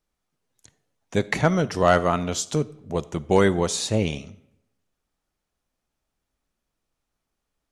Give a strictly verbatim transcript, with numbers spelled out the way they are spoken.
The camel driver understood what the boy was saying.